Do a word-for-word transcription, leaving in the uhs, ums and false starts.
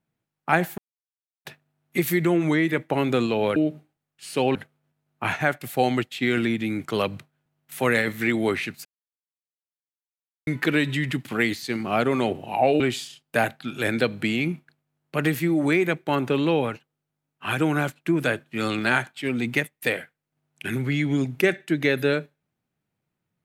I find if you don't wait upon the Lord, oh, soul, I have to form a cheerleading club for every worship. Encourage you to praise Him. I don't know how that will end up being, but if you wait upon the Lord, I don't have to do that. You'll naturally get there. And we will get together